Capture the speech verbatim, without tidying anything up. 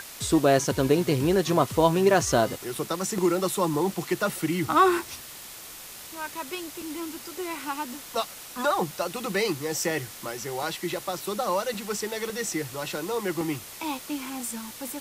Suba, essa também termina de uma forma engraçada. Eu só tava segurando a sua mão porque tá frio. Ah, eu acabei entendendo tudo errado. Ah, não, tá tudo bem, é sério. Mas eu acho que já passou da hora de você me agradecer. Não acha não, Megumin? É, tem razão. Você